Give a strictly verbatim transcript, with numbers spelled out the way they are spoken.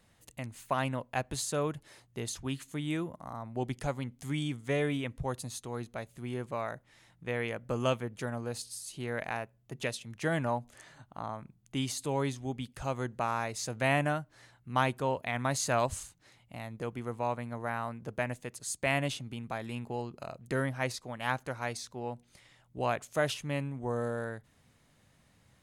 and final episode this week for you. Um, we'll be covering three very important stories by three of our very uh, beloved journalists here at the Jetstream Journal. Um, these stories will be covered by Savannah, Michael, and myself, and they'll be revolving around the benefits of Spanish and being bilingual uh, during high school and after high school, what freshmen were